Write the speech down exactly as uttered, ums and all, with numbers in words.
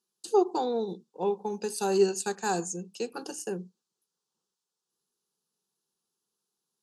Ou com ou com o pessoal aí da sua casa? O que aconteceu?